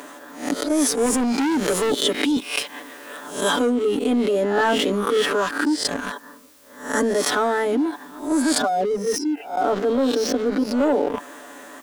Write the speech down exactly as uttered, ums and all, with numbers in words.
The place was indeed the Vulture Peak, the holy Indian mountain Kushrakuta, and the time was the time of the Sutra of the Lotus of the Good Law.